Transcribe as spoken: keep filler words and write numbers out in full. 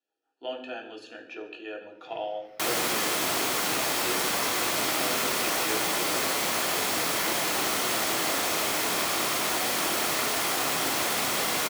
Longtime listener Jokia McCall.